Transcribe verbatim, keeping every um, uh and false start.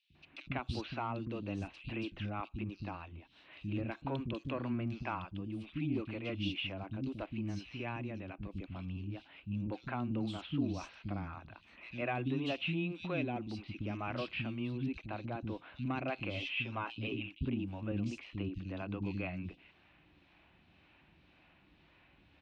Caposaldo della street rap in Italia, il racconto tormentato di un figlio che reagisce alla caduta finanziaria della propria famiglia imboccando una sua strada. Era il duemilacinque, l'album si chiama Roccia Music, targato Marrakesh, ma è il primo vero mixtape della Dogo Gang.